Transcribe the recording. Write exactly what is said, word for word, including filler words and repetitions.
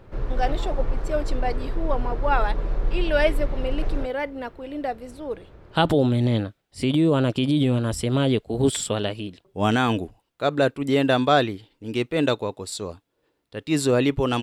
unganishwa kupitia uchimbaji huu wa mabwawa ili waweze kumiliki miradi na kuilinda vizuri? Hapo umenena. Sijui wanakijiji wanasemaje kuhusu swala hili. Wanangu, kabla tujaenda mbali, ningependa kuwakosoa. Tatizo halipo na